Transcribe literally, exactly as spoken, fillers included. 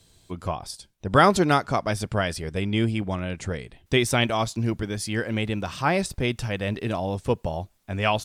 would cost. The Browns are not caught by surprise here. They knew he wanted a trade. They signed Austin Hooper this year and made him the highest paid tight end in all of football, and they also